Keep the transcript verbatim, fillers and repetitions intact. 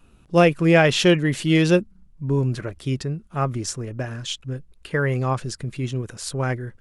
Likely I should refuse it, boomed Rakitin, obviously abashed, but carrying off his confusion with a swagger.